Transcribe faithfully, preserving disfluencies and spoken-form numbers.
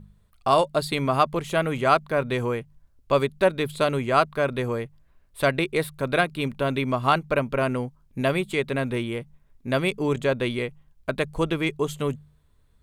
ਆਓ ਅਸੀਂ ਮਹਾਂਪੁਰਸ਼ਾਂ ਨੂੰ ਯਾਦ ਕਰਦੇ ਹੋਏ, ਪਵਿੱਤਰ ਦਿਵਸਾਂ ਨੂੰ ਯਾਦ ਕਰਦੇ ਹੋਏ, ਸਾਡੀ ਇਸ ਕਦਰਾਂ ਕੀਮਤਾਂ ਦੀ ਮਹਾਨ ਪਰੰਪਰਾ ਨੂੰ ਨਵੀਂ ਚੇਤਨਾ ਦਈਏ, ਨਵੀਂ ਊਰਜਾ ਦਈਏ ਅਤੇ ਖੁਦ ਵੀ ਉਸ ਨੂੰ